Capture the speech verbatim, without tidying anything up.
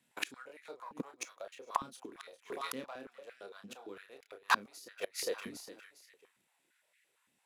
Laxman Rekha cockroach जोकाचे पांच कुडके ते भायर म्हज्या नगांच्या वळेरेंत अठ्ठावीस सॅचेट